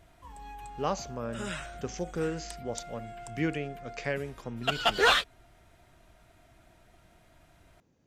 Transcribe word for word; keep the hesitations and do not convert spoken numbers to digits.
Last month, the focus was on building a caring community.